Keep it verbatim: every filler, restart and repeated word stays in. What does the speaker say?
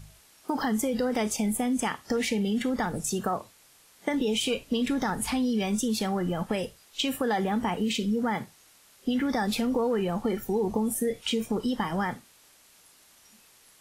募款最多的前三家都是民主党的机构，分别是民主党参议员竞选委员会支付了两百一十一万，民主党全国委员会服务公司支付一百万。